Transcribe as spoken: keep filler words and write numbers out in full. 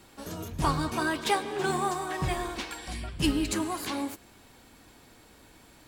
爸爸张罗了一桌好